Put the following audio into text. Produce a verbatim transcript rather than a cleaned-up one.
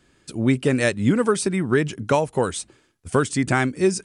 Weekend at University Ridge Golf Course. The first tee time is